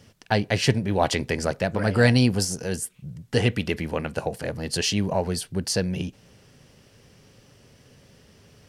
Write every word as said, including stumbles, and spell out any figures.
I, I shouldn't be watching things like that. But right. my granny was, was the hippy dippy one of the whole family. And so she always would send me